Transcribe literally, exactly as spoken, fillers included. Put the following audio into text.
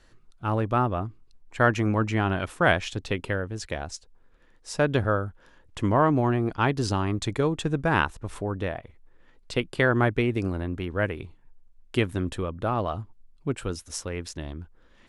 Ali Baba, charging Morgiana afresh to take care of his guest, said to her, "Tomorrow morning I design to go to the bath before day. Take care my bathing linen be ready. Give them to Abdallah," which was the slave's name,